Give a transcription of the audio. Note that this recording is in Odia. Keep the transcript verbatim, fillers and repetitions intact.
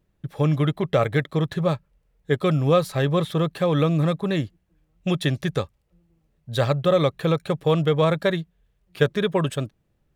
ଫୋନ୍‌ଗୁଡ଼ିକୁ ଟାର୍ଗେଟ୍ କରୁଥିବା ଏକ ନୂଆ ସାଇବର ସୁରକ୍ଷା ଉଲ୍ଲଙ୍ଘନକୁ ନେଇ ମୁଁ ଚିନ୍ତିତ, ଯାହା ଦ୍ୱାରା ଲକ୍ଷ ଲକ୍ଷ ଫୋନ୍ ବ୍ୟବହାରକାରୀ କ୍ଷତିରେ ପଡ଼ୁଛନ୍ତି।